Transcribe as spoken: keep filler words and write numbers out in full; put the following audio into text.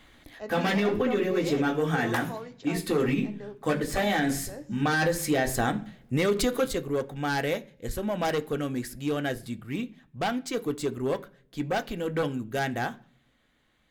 kama ne opuonjore weche mag ohala, history kod science mar siasa. Ne otieko tiegruok mare e somo mar economics gi honors degree. Bang' tieko tiegruok, Kibaki nodong' Uganda